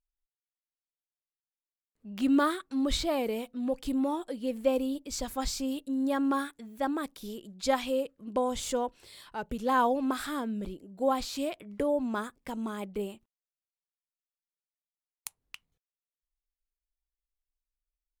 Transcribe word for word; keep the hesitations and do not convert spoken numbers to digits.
Ngima, mucere, mukimo, githeri, cabaci, nyama, thamaki, njahi, mboco, pilau, mahamri, ngwaci, nduma, kamande.